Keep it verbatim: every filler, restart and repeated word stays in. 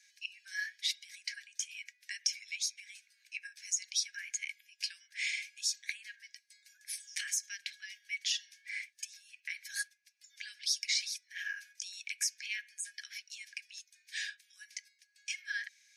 über Spiritualität. Natürlich, wir reden über persönliche Weiterentwicklung. Ich rede mit unfassbar tollen Menschen, die einfach unglaubliche Geschichten haben, die Experten sind auf ihren Gebieten und immer